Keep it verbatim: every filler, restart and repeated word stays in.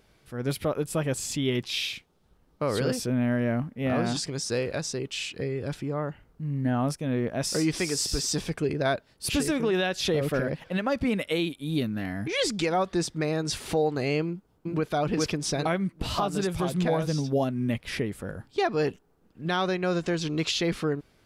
For there's pro- it's like a C H. Oh really? Sort of scenario. Yeah. I was just gonna say S H A F E R. No, I was gonna do S. Or you think it's specifically that? Specifically Schaefer? that Schaefer, okay. And it might be an A E in there. You just get out this man's full name without his With, consent. I'm positive there's more than one Nick Schaefer. Yeah, but now they know that there's a Nick Schaefer in